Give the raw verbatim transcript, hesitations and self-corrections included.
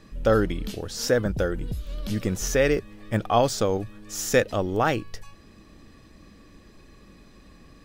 thirty or seven thirty. You can set it and also set a light